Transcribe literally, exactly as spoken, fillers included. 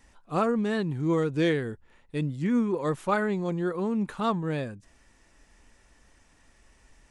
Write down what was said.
our men who are there, and you are firing on your own comrades.